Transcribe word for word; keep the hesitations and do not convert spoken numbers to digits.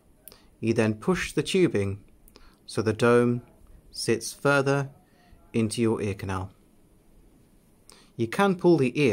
You then push the tubing so the dome sits further into your ear canal. You can pull the ear